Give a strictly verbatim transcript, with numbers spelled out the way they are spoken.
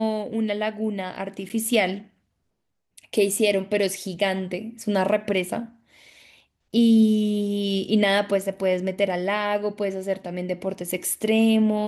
una laguna artificial que hicieron, pero es gigante, es una represa. Y, y nada, pues te puedes meter al lago, puedes hacer también deportes extremos.